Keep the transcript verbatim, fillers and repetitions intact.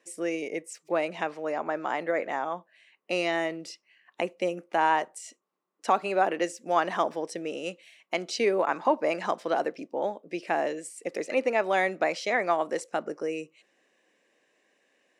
It's weighing heavily on my mind right now. And I think that talking about it is, one, helpful to me, and two, I'm hoping helpful to other people, because if there's anything I've learned by sharing all of this publicly,